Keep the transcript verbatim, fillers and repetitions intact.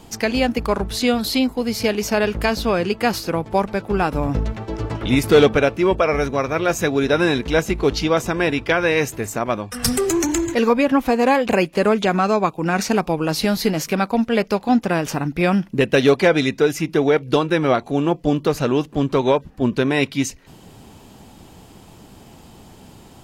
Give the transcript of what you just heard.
Fiscalía Anticorrupción sin judicializar el caso Eli Castro por peculado. Listo el operativo para resguardar la seguridad en el clásico Chivas América de este sábado. El gobierno federal reiteró el llamado a vacunarse a la población sin esquema completo contra el sarampión. Detalló que habilitó el sitio web donde me vacuno punto salud punto gob punto m x